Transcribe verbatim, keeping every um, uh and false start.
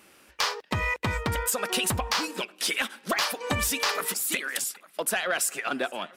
It's on the case, but we don't care. Rap for Uzi, I'm for serious. I'll take a rescue on that one.